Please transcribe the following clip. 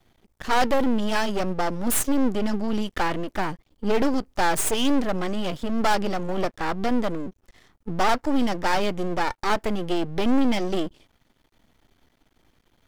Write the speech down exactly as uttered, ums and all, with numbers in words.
ಖಾದರ್ ಮಿಯಾ ಎಂಬ ಮುಸ್ಲಿಂ ದಿನಗೂಲಿ ಕಾರ್ಮಿಕ ಎಡುಗುತ್ತಾ ಸೇನ್ರ ಮನೆಯ ಹಿಂಬಾಗಿಲ ಮೂಲಕ ಬಂದನು. ಬಾಕುವಿನ ಗಾಯದಿಂದ ಆತನಿಗೆ ಬೆನ್ನಿನಲ್ಲಿ